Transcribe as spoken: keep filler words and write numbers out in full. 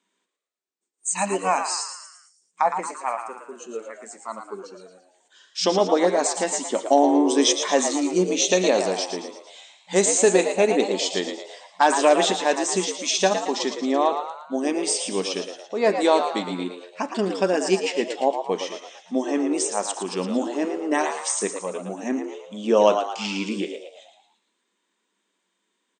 سلیقه است. هر کسی خاراکتر خودشو داره، هر کسی فن خودشو داره. شما باید از کسی که آموزش پذیری بیشتری ازش داری، حس بهتری بهش داری، از روش تدریسش بیشتر خوشت میاد، مهم نیست کی باشه، باید یاد بگیری. حتی میخواد از یک کتاب باشه، مهم نیست از کجا، مهم نفس کاره، مهم یادگیریه.